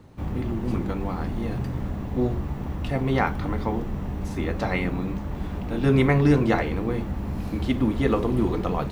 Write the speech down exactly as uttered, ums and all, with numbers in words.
ไม่รู้เหมือนกันว่าเฮียกูแค่ไม่อยากทำให้เขาเสียใจอะมึงแล้วเรื่องนี้แม่งเรื่องใหญ่นะเว้ยมึงคิดดูเฮียเราต้องอยู่กันตลอด